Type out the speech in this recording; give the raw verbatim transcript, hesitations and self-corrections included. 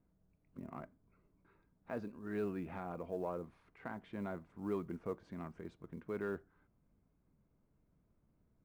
you know, I, hasn't really had a whole lot of traction. I've really been focusing on Facebook and Twitter.